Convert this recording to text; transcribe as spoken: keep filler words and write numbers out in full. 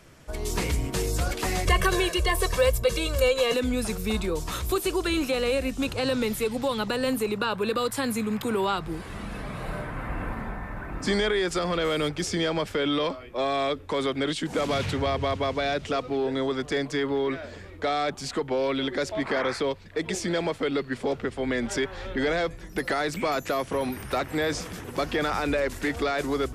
Takamiti Spreads bedingcenye le music video futhi kube indlela ye rhythmic elements yekubonga abalandeli babo lebawuthandzile umculo wabo. Tinere yetsa hona wena nkisini ya mafello uh cause of nerishuta batho ba ba ba ya clapo with the turntable ka disco ball le ka speaker so ekisini ya mafello before performance you're going to have the guys batla from darkness bakena under a big light with a